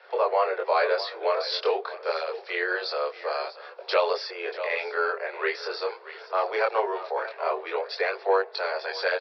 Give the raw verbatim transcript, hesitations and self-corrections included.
People that want to divide us, who want to stoke the fears of uh, jealousy and anger and racism, uh, we have no room for it. Uh, we don't stand for it, uh, as I said.